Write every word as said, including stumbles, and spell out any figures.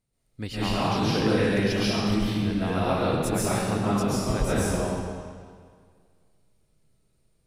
Mechanische oder elektrische Amplitudenlage bezeichnet man als Kompressor.